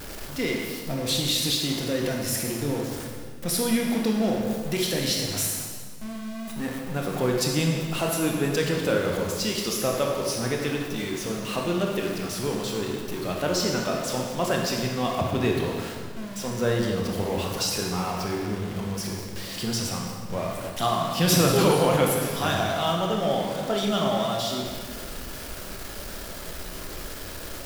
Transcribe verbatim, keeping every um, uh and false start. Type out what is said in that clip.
であの進出していただいたんですけれど、まあ、そういうこともできたりしてます、ね、なんかこういう地銀発ベンチャーキャピタルがこう地域とスタートアップをつなげてるっていう、そういうハブになってるっていうのはすごい面白いっていうか、新しいなんかそまさに地銀のアップデート、存在意義のところを果たしてるなというふうに思うんですけど、木下さんはあ木下さんどう思われますか？はいはい、あまあでもやっぱり今の話